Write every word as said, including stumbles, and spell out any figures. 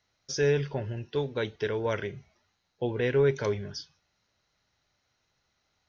Sede del conjunto Gaitero Barrio, obrero de Cabimas.